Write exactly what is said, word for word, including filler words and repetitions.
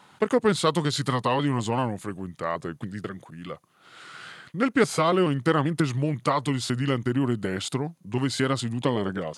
perché ho pensato che si trattava di una zona non frequentata e quindi tranquilla. Nel piazzale ho interamente smontato il sedile anteriore destro, dove si era seduta la ragazza.